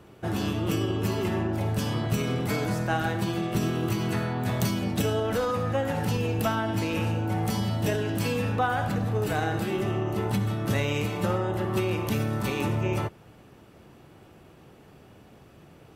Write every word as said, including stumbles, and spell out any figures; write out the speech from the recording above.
हिंदुस्तानी छोड़ो कल की बातें, कल की बात पुरानी, नए तौर पे